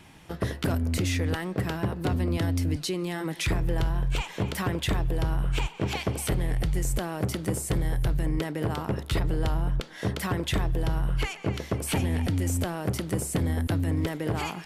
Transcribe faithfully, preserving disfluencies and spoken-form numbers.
Got to Sri Lanka, Vavanya to Virginia. I'm a traveller, time traveller. Center of the star to the center of a nebula. Traveller, time traveller. Center of the star to the center of a nebula.